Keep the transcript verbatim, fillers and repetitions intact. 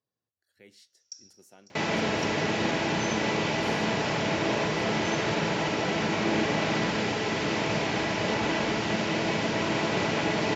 recht interessant.